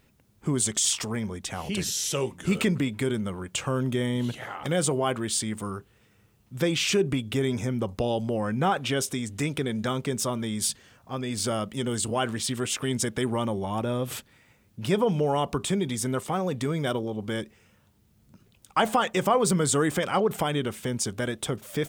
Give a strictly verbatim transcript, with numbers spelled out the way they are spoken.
who is extremely talented. He's so good. He can be good in the return game. Yeah. And as a wide receiver, they should be getting him the ball more, and not just these dinking and dunkins on these on these uh, you know these wide receiver screens that they run a lot of. Give them more opportunities, and they're finally doing that a little bit. I find if I was a Missouri fan, I would find it offensive that it took